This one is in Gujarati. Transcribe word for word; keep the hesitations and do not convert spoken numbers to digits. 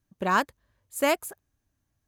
પ્રાત, સેક્સ